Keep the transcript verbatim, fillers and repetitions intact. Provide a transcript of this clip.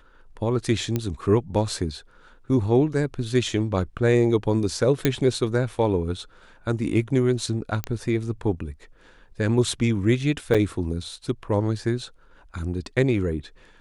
politicians and corrupt bosses who hold their position by playing upon the selfishness of their followers and the ignorance and apathy of the public. There must be rigid faithfulness to promises, and at any rate,